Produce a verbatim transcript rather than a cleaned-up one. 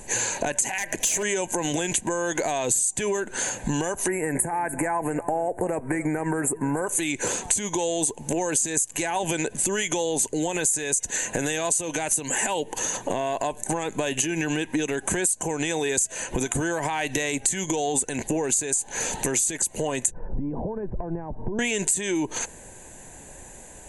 Attack trio from Lynchburg, uh, Stuart Murphy and Todd Galvin all put up big numbers. Murphy, two goals, four assists. Galvin, three goals, one assist. And they also got some help uh, up front by junior midfielder Chris Cornelius with a career-high day, two goals and four assists for six points. The Hornets are now three and two.